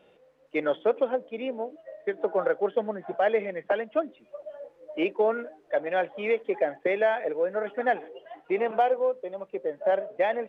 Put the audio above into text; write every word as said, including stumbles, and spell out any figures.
que nosotros adquirimos, ¿cierto?, con recursos municipales en Esal, en Chonchi, y con camiones aljibes que cancela el gobierno regional. Sin embargo, tenemos que pensar ya en el